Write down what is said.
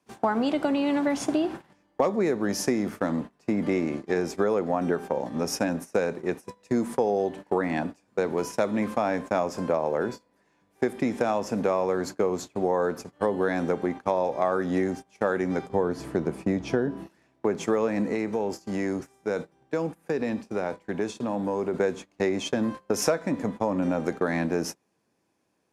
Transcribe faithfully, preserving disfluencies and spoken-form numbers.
for me to go to university. What we have received from T D is really wonderful in the sense that it's a twofold grant that was seventy-five thousand dollars. fifty thousand dollars goes towards a program that we call Our Youth Charting the Course for the Future, which really enables youth that don't fit into that traditional mode of education. The second component of the grant is